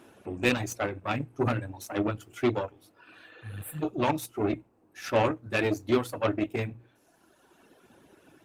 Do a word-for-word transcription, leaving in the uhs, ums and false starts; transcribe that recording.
So then I started buying two hundred milliliters. I went through three bottles. Mm-hmm. Long story short, that is, Dior Sauvage became